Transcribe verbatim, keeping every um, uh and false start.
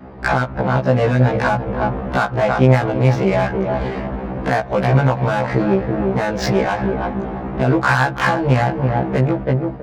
ครับผมเข้าใจในเรื่องนั้นครับตราบใดที่งานมันไม่เสียแต่ผลที่มันออกมาคืองานเสียแล้วลูกค้าท่านเนี้ยเป็นยุคเป็นยุค